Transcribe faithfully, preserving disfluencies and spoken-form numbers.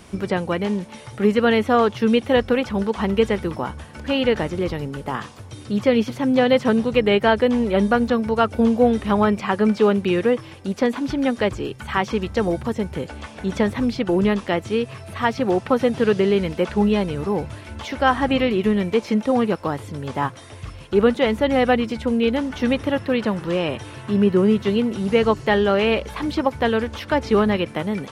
부 장관은 브리즈번에서 주미 테러토리 정부 관계자들과 회의를 가질 예정입니다. 이천이십삼 년에 전국의 내각은 연방정부가 공공병원 자금 지원 비율을 이천삼십 년까지 사십이 점 오 퍼센트, 이천삼십오 년까지 사십오 퍼센트로 늘리는 데 동의한 이후로 추가 합의를 이루는 데 진통을 겪어왔습니다. 이번 주 앤서니 알바니지 총리는 주미 테러토리 정부에 이미 논의 중인 이백억 달러에 삼십억 달러를 추가 지원하겠다는